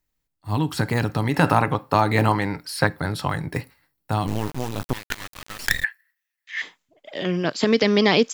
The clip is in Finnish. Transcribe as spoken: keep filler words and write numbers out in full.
Haluatko sä kertoa, mitä tarkoittaa genomin sekvensointi? Tämä on mulle tuntematon asia. No se, miten minä itse